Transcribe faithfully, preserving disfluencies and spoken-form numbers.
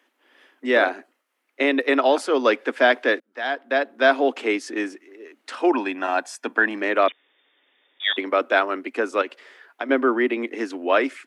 Yeah. But, and and also like the fact that that, that that whole case is totally nuts. The Bernie Madoff about that one, because like I remember reading his wife